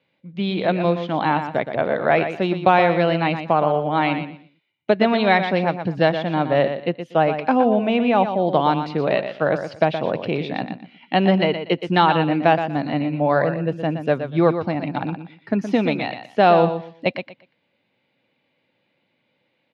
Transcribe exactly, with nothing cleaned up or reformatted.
the emotional aspect of it, right? So you buy a really nice bottle of wine, but then when you actually have possession of it, it's like, oh, well, maybe I'll hold on to it for a special occasion. And then it, it's not an investment anymore in the sense of you're planning on consuming it. So it,